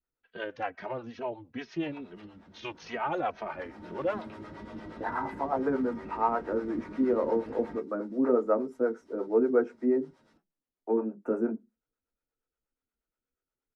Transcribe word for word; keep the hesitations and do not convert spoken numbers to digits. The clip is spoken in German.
Äh, da kann man sich auch ein bisschen, ähm, sozialer verhalten, oder? Ja, vor allem im Park. Also ich gehe ja auch, auch mit meinem Bruder samstags äh, Volleyball spielen und da sind